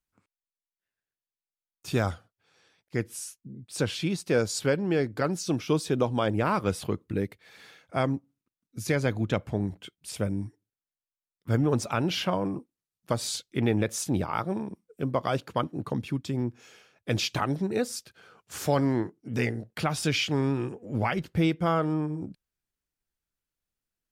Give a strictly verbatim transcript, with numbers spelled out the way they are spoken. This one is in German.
Tja, jetzt zerschießt der Sven mir ganz zum Schluss hier nochmal einen Jahresrückblick. Ähm, sehr, sehr guter Punkt, Sven. Wenn wir uns anschauen, was in den letzten Jahren im Bereich Quantencomputing entstanden ist, von den klassischen Whitepapern,